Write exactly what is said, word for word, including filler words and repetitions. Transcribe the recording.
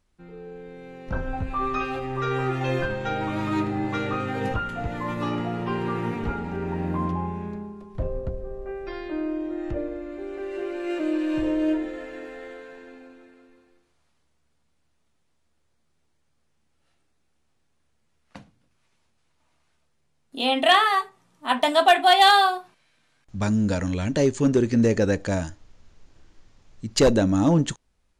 ఏంట్రా అడ్డంగా పడిపోయావు? బంగారం లాంటి ఐఫోన్ దొరికిందే కదక్క, ఇచ్చేద్దామా ఉంచు?